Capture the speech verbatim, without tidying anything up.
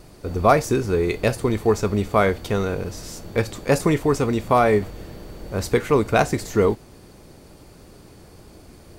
devices, a S twenty-four seventy-five can uh, S twenty-four seventy-five uh, Spectral Classic strobe.